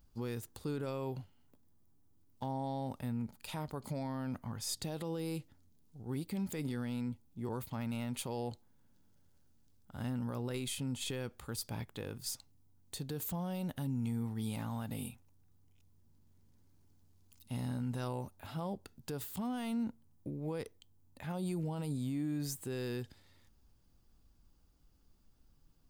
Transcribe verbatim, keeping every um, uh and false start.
with Pluto all in Capricorn are steadily reconfiguring your financial and relationship perspectives to define a new reality. And they'll help define what how you want to use the